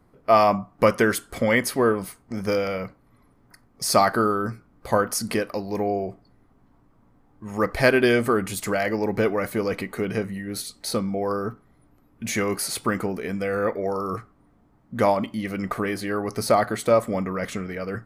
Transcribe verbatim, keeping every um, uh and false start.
Um, but there's points where the soccer parts get a little repetitive or just drag a little bit, where I feel like it could have used some more jokes sprinkled in there or gone even crazier with the soccer stuff, one direction or the other.